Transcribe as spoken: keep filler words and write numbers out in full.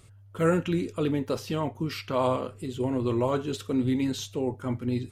Currently, Alimentation Couche-Tard is one of the largest convenience store companies